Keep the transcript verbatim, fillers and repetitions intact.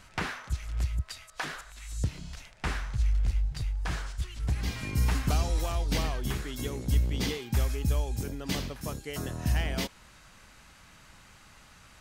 Bow wow wow, yippee yo, yippee yay, doggy dogs in the motherfucking house.